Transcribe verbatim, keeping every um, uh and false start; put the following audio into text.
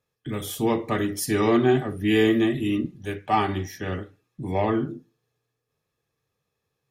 La sua apparizione avviene in "The Punisher" vol.